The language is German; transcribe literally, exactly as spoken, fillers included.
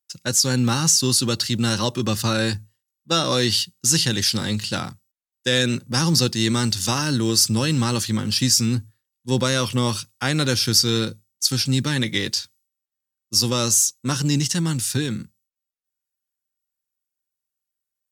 als nur ein maßlos übertriebener Raubüberfall, war euch sicherlich schon allen klar. Denn warum sollte jemand wahllos neunmal auf jemanden schießen, wobei auch noch einer der Schüsse zwischen die Beine geht? Sowas machen die nicht einmal in Filmen.